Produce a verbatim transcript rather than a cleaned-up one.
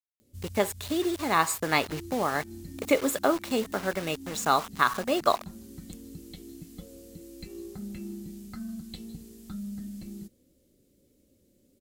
because Katie had asked the night before if it was okay for her to make herself half a bagel.